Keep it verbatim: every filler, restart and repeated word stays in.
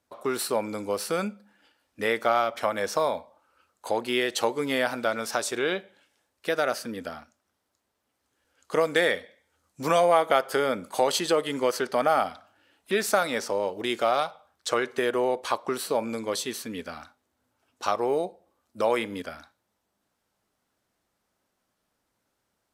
바꿀 수 없는 것은 내가 변해서 거기에 적응해야 한다는 사실을 깨달았습니다. 그런데 문화와 같은 거시적인 것을 떠나 일상에서 우리가 절대로 바꿀 수 없는 것이 있습니다. 바로 너입니다.